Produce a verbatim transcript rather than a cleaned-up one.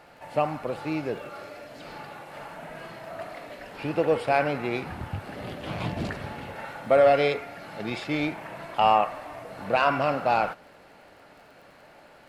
samprasidati. Suta Goswami ji, बड़े बड़े ऋषि और ब्राह्मण का